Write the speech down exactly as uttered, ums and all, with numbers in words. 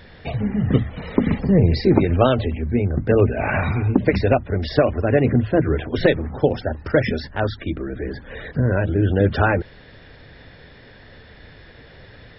You see the advantage of being a builder. He'd fix it up for himself without any confederate. Well, save, of course, that precious housekeeper of his. I'd lose no time.